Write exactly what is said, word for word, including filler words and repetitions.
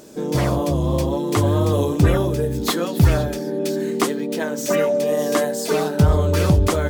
Whoa, whoa, know that you're fine. Every kind of sick, man, that's why I don't do work.